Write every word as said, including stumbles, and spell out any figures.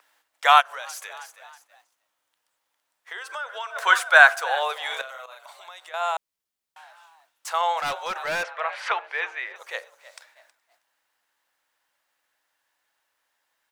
God rest it. Here's my one pushback to all of you that are like, oh my God, Tone, I would rest, but I'm so busy. Okay.